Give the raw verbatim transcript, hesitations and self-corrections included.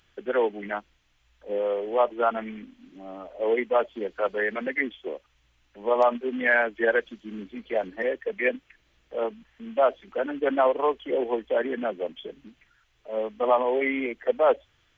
درەوە بووینە وا بزانم ئەوەی باسی ئەکا بە ئێمە نەگەیشتووە بەڵام دنیا زیارەتێکی نزیکیان هەیە کە بێن باسی بکەن لە ناوڕۆکی ئەو هۆلتاریە نازانم چێت بەڵام ئەوەی کە باس